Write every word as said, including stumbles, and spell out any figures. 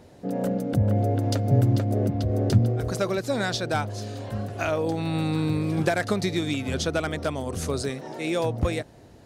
Questa collezione nasce da, uh, um, da racconti di Ovidio, cioè dalla Metamorfosi, che io poi